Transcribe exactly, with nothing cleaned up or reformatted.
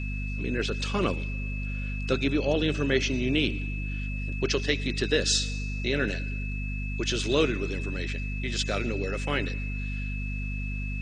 I mean, there's a ton of them. They'll give you all the information you need, which will take you to this, the internet, which is loaded with information. You just got to know where to find it.